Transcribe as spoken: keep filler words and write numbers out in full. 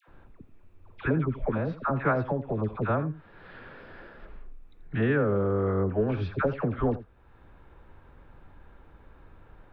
je vous promets, c'est intéressant pour Notre-Dame. Mais euh, bon, je ne sais pas si on peut en